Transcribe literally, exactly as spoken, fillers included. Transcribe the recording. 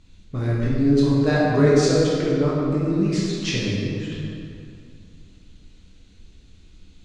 My opinions on that great subject have not in the least changed.